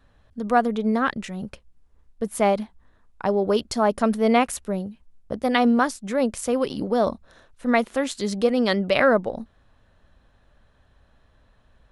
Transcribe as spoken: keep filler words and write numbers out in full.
The brother did not drink, but said, "I will wait till I come to the next spring, but then I must drink, say what you will, for my thirst is getting unbearable."